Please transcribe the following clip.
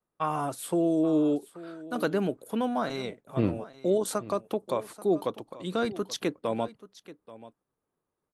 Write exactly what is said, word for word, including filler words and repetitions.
ああ、そう、なんかでもこの前、あうん。の、大阪とか福岡とか意外とチケット余っ